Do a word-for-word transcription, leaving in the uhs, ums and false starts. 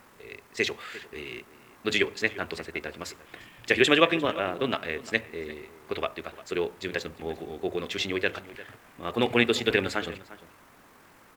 えー、聖書、えー、の授業をですね担当させていただきます。じゃあ広島女学院はどんな、えーですねえー、言葉というかそれを自分たちの高校の中心に置いてあるか、まあ、このコリント信徒手紙のさん章に